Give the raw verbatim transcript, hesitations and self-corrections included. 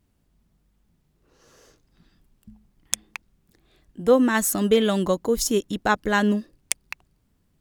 Doma sambe longgo kosie ipap lanu.